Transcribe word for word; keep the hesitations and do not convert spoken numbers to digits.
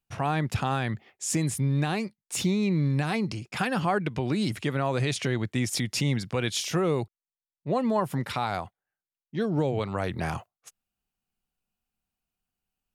prime time since nineteen ninety. Kind of hard to believe given all the history with these two teams, but it's true. One more from Kyle. You're rolling right now.